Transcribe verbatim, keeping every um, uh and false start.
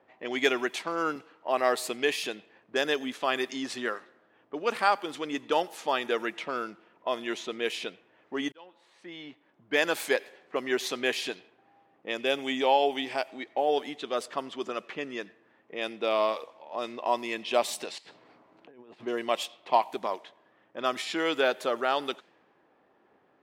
and we get a return on our submission, then it, we find it easier. But what happens when you don't find a return on your submission, where you don't see benefit from your submission? And then we all, we, ha- we all of each of us comes with an opinion and uh, on, on the injustice. It was very much talked about. And I'm sure that around the